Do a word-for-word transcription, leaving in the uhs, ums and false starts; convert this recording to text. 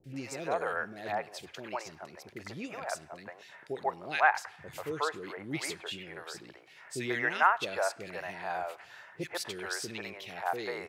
these other magnets for twenty-somethings, because you have something Portland lacks, a first-rate research university. So you're not just going to have hipsters sitting in cafes